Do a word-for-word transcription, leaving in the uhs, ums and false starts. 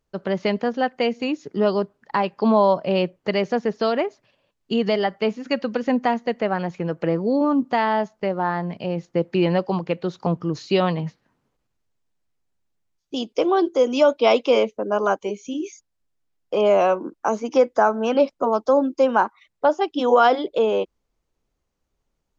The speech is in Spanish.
Tú presentas la tesis, luego hay como eh, tres asesores y de la tesis que tú presentaste te van haciendo preguntas, te van este, pidiendo como que tus conclusiones. Sí, tengo entendido que hay que defender la tesis, eh, así que también es como todo un tema. Pasa que igual, eh,